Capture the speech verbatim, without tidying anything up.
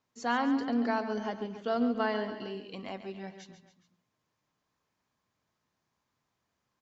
Sand and gravel had been flung violently in every direction.